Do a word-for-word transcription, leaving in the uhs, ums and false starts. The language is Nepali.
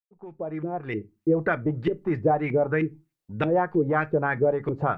को परिवारले एउटा विज्ञप्ति जारी गर्दै दयाको याचना गरेको छ।